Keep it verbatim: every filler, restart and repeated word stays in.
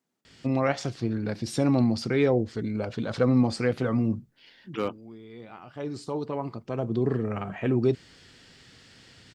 مرة يحصل في ال- في السينما المصرية وفي ال- في الأفلام المصرية في العموم. ده وخالد الصاوي طبعا كان طالع بدور حلو جدا.